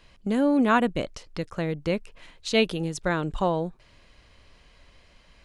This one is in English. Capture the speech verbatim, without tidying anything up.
"No, not a bit," declared Dick, shaking his brown poll.